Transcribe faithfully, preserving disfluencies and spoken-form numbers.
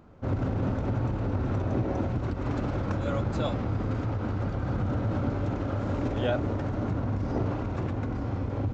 They're up top. Yeah.